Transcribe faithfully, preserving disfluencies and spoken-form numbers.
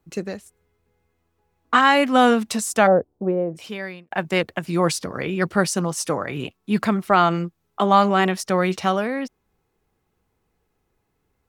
to this? I'd love to start with hearing a bit of your story, your personal story. You come from a long line of storytellers.